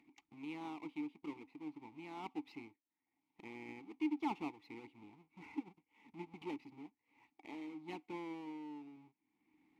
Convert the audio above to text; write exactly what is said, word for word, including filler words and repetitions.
μία, όχι, όχι πρόβλεψη, πώς να το πω, μία άποψη, ε, τη δικιά σου άποψη, όχι μία, μην, μην κλέψεις μία, ε, για το